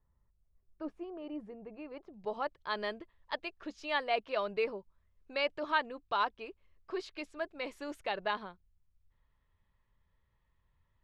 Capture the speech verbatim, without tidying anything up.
ਤੁਸੀਂ ਮੇਰੀ ਜ਼ਿੰਦਗੀ ਵਿੱਚ ਬਹੁਤ ਆਨੰਦ ਅਤੇ ਖੁਸ਼ੀਆਂ ਲੈ ਕੇ ਆਉਂਦੇ ਹੋ। ਮੈਂ ਤੁਹਾਨੂੰ ਪਾ ਕੇ ਖੁਸ਼ਕਿਸਮਤ ਮਹਿਸੂਸ ਕਰਦਾ ਹਾਂ।